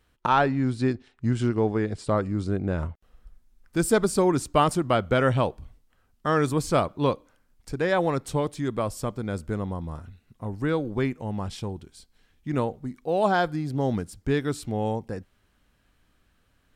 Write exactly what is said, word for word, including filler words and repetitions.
I used it. You should go over there and start using it now. This episode is sponsored by BetterHelp. Earners, what's up? Look, today I want to talk to you about something that's been on my mind, a real weight on my shoulders. You know, we all have these moments, big or small, that